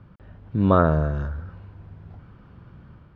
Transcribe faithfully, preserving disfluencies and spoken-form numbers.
มา